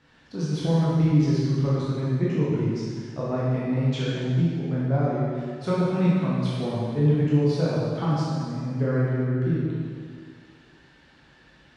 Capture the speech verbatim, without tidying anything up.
As the swarm of bees is composed of individual bees, alike in nature and equal in value, so the honeycomb is formed of individual cells constantly and invariably repeated.